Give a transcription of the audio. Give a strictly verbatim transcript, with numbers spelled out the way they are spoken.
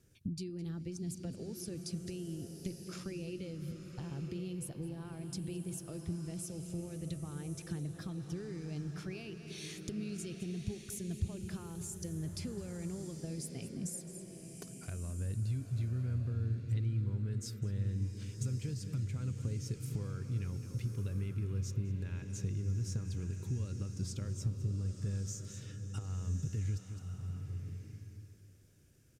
do in our business, but also to be the creative uh, beings that we are, and to be this open vessel for the divine to kind of come through and create the music and the books and the podcast and the tour and all of those things. I love it. Do you, do you remember any moments when, because I'm just, I'm trying to place it for, you know, people that may be listening that say, you know, this sounds really cool, I'd love to start something like this, um, but they're just